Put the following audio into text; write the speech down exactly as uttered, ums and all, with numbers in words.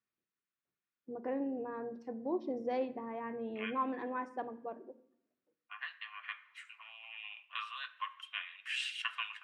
المكان ما بتحبوش ازاي؟ ده يعني نوع من انواع السمك برضو. عادي ما بحبوش، ما هو أذواق برضه يعني، مش شافها مش